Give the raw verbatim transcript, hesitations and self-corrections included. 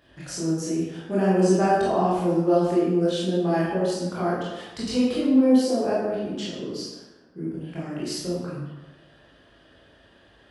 Excellency, when I was about to offer the wealthy Englishman my horse and cart to take him wheresoever he chose, Reuben had already spoken.